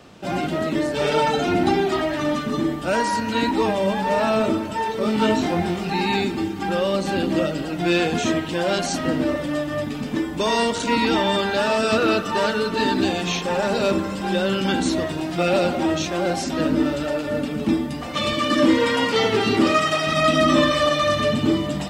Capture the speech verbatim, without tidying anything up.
از نگاهم تو نخوندی راز قلب شکستم، با خیالت در دل شب گرم صحبت نشستم.